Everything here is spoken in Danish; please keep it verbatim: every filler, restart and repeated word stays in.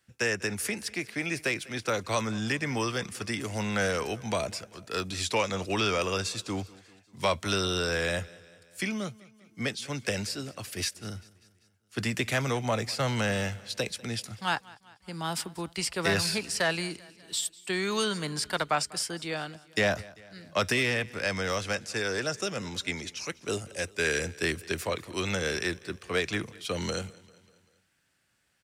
da den finske kvindelige statsminister er kommet lidt i modvind, fordi hun øh, åbenbart, øh, historien den rullede jo allerede sidste uge, var blevet øh, filmet, mens hun dansede og festede. Fordi det kan man åbenbart ikke som øh, statsminister. Nej, det er meget forbudt. De skal være yes. nogle helt særlige støvede mennesker, der bare skal sidde i hjørne. Ja, mm. og det er man jo også vant til. Et eller andet sted er man måske mest tryg ved, at øh, det, det er folk uden øh, et, et privatliv, som... Øh,